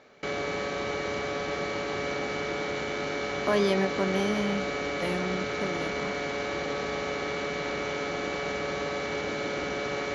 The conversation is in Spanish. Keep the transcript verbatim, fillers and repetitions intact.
Oye, me pone en un problema.